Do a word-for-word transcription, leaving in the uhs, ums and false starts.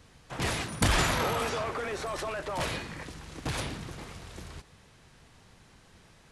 Drone de reconnaissance en attente.